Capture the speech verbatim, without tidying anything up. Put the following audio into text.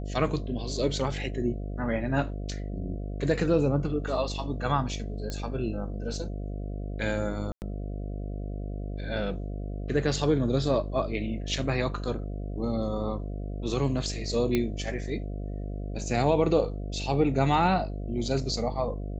فانا كنت محظوظ قوي بصراحه في الحته دي. أنا يعني انا كده كده زي ما انت بتقول كده، اه اصحاب الجامعه مش هيبقوا زي اصحاب المدرسه. آه آه كده كده اصحاب المدرسه اه يعني شبهي اكتر، وهزارهم نفس هزاري ومش عارف ايه. بس هو برضه اصحاب الجامعه لزاز بصراحه،